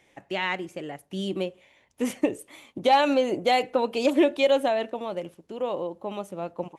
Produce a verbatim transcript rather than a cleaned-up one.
patear y se lastime. Entonces, ya me, ya como que ya no quiero saber como del futuro o cómo se va a comportar.